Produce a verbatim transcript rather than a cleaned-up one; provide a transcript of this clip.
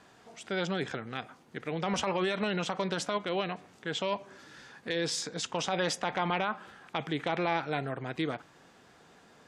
Ustedes no dijeron nada. Y preguntamos al Gobierno y nos ha contestado que, bueno, que eso es, es cosa de esta Cámara aplicar la, la normativa.